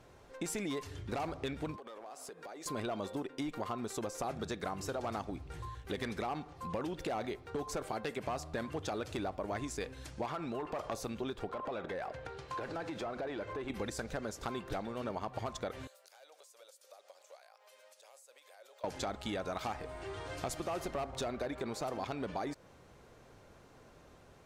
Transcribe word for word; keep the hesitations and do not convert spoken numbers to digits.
इसीलिए ग्राम इनपुन पुनर्वास से बाईस महिला मजदूर एक वाहन में सुबह सात बजे ग्राम से रवाना हुई, लेकिन ग्राम बड़ूद के आगे टोकसर फाटे के पास टेम्पो चालक की लापरवाही से वाहन मोड़ पर असंतुलित होकर पलट गया। घटना की जानकारी लगते ही बड़ी संख्या में स्थानीय ग्रामीणों ने वहां पहुंचकर घायलों को सिविल अस्पताल पहुंचवाया, जहां सभी घायलों का उपचार किया जा रहा है। अस्पताल से प्राप्त जानकारी के अनुसार वाहन में बाईस